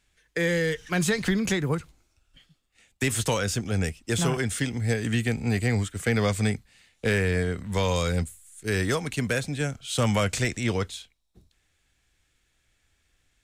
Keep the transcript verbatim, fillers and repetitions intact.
Øh, man ser en kvinde klædt i rødt. Det forstår jeg simpelthen ikke. Jeg så Nej. en film her i weekenden, jeg kan ikke huske, hvad fanden det var for en, øh, hvor, øh, jo, med Kim Basinger, som var klædt i rødt.